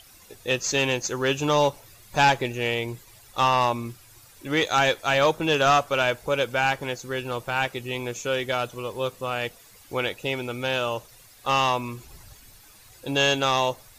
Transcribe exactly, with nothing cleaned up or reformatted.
it's in its original packaging. Um, we, I, I opened it up, but I put it back in its original packaging to show you guys what it looked like when it came in the mail. Um, and then I'll